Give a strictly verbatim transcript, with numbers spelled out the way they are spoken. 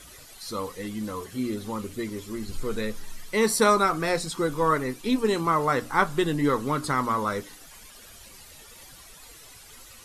So, and you know, he is one of the biggest reasons for that. And selling out Madison Square Garden. And even in my life, I've been in New York one time in my life.